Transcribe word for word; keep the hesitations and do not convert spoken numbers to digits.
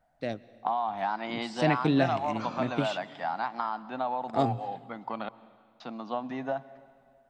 ده اه يعني زي السنة عندنا كلها يعني برضه، ما خلي فيش. بالك يعني احنا عندنا برضه اه بنكون غ- النظام دي ده